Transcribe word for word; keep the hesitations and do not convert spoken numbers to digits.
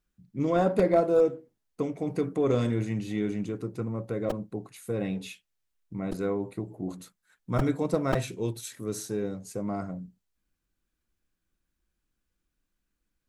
Não é a pegada tão contemporânea hoje em dia. Hoje em dia eu tô tendo uma pegada um pouco diferente, mas é o que eu curto. Mas me conta mais outros que você se amarra.